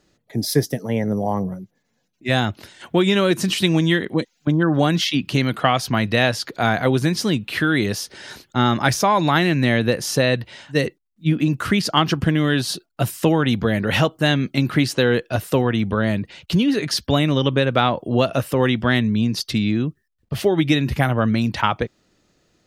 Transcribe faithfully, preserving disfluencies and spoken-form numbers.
consistently in the long run. Yeah. Well, you know, it's interesting when you're, when your one sheet came across my desk, uh, I was instantly curious. Um, I saw a line in there that said that you increase entrepreneurs' authority brand or help them increase their authority brand. Can you explain a little bit about what authority brand means to you before we get into kind of our main topic?